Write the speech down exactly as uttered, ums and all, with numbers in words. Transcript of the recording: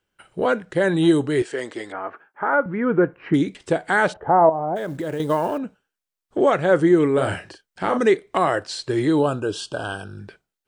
What can you be thinking of? Have you the cheek to ask how I am getting on? What have you learnt? How many arts do you understand?